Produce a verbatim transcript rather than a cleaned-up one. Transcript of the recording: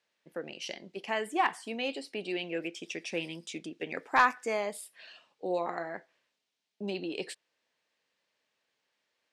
information. Because yes, you may just be doing yoga teacher training to deepen your practice, or maybe